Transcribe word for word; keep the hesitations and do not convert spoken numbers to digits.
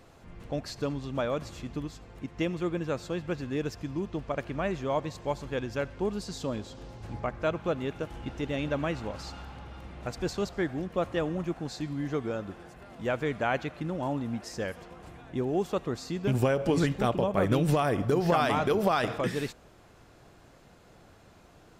Conquistamos os maiores títulos e temos organizações brasileiras que lutam para que mais jovens possam realizar todos esses sonhos, impactar o planeta e terem ainda mais voz. As pessoas perguntam até onde eu consigo ir jogando, e a verdade é que não há um limite certo. Eu ouço a torcida... Não vai aposentar, papai, não vai, não vai, não vai. Fazer...